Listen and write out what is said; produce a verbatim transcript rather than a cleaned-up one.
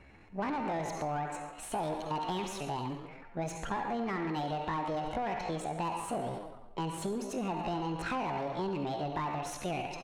One of those boards, S A T at Amsterdam, was partly nominated by the authorities of that city, and seems to have been entirely animated by their spirit.